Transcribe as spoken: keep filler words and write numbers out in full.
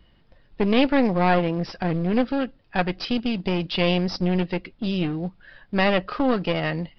The neighboring ridings are Nunavut, Abitibi Bay James, Nunavik, Iu, Manicouagan,